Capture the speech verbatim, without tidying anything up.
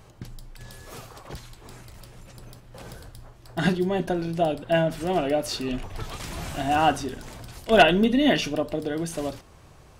You mental retard. Eh, il problema ragazzi è agile. Ora il mid lane ci vorrà perdere questa partita.